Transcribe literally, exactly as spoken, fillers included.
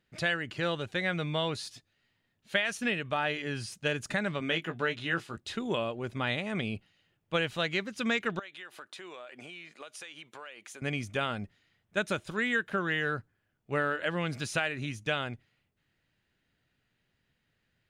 Tyreek Hill, the thing I'm the most fascinated by is that it's kind of a make or break year for Tua with Miami. But if like if it's a make or break year for Tua and he, let's say he breaks and then he's done, that's a three-year career where everyone's decided he's done.